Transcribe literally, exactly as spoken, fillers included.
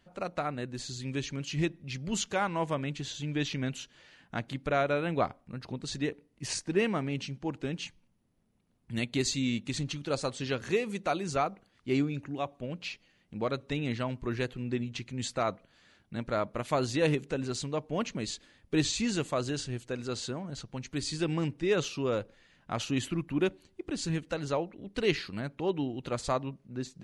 tratar, né, desses investimentos, de, re, de buscar novamente esses investimentos aqui para Araranguá. Afinal de contas, seria extremamente importante, né, que, esse, que esse antigo traçado seja revitalizado, e aí eu incluo a ponte, embora tenha já um projeto no D N I T aqui no estado, né, para fazer a revitalização da ponte, mas precisa fazer essa revitalização, essa ponte precisa manter a sua, a sua estrutura e precisa revitalizar o, o trecho, né, todo o traçado desse,